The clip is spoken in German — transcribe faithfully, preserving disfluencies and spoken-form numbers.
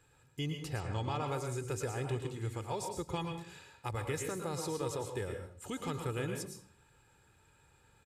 intern. Normalerweise sind das ja Eindrücke, die wir von außen bekommen, aber gestern war es so, dass auf der Frühkonferenz